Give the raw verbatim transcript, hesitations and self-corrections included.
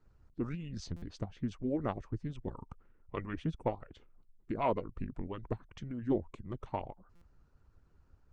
The reason is that he's worn out with his work and wishes quiet. The other people went back to New York in the car.